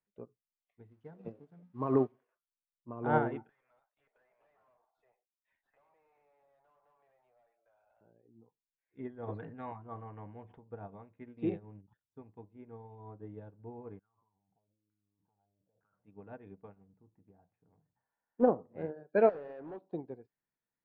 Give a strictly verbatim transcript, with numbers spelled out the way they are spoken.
Come si chiama? Eh, Scusami. Malou. Malou. Ah, Ibrahim, sì. Il nome, no, no, no, no, molto bravo. Anche lì sì? È un, un pochino degli arbori, no? Tonalità particolari che poi non tutti piacciono. No, eh, eh, però è molto interessante.